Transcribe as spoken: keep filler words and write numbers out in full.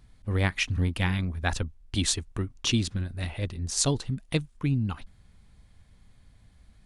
A reactionary gang with that abusive brute Cheeseman at their head insult him every night.